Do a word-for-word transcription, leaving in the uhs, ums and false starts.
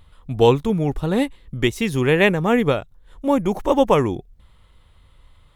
বলটো মোৰ ফালে বেছি জোৰেৰে নেমাৰিবা। মই দুখ পাব পাৰোঁ।